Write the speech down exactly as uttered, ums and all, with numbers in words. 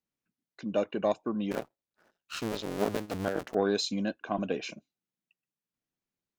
conducted off Bermuda, she was awarded the Meritorious Unit Commendation.